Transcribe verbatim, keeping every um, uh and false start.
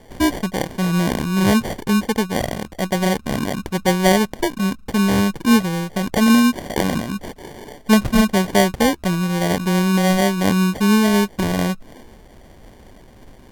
Both of us and the moon went into the red at the right moment with the red equipment to move easily from eminence to eminence. Mathemata said certain red, red, and two